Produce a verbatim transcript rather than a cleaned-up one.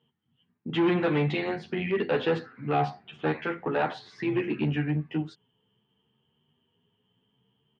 During the maintenance period, a jet blast deflector collapsed, severely injuring two.